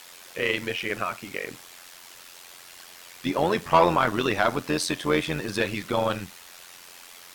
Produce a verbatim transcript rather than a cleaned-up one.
a Michigan hockey game. The only problem I really have with this situation is that he's going